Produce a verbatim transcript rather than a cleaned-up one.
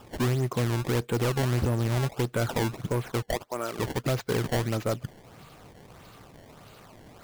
سعی میکنیم به ابتدا با نظامیان خود در حال گذاشت خود کنند و سپس به اظهار نظر